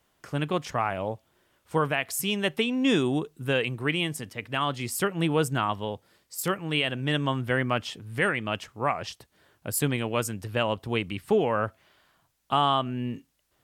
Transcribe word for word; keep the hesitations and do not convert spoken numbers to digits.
clinical trial for a vaccine that they knew the ingredients and technology certainly was novel, certainly at a minimum very much, very much rushed, assuming it wasn't developed way before. Um,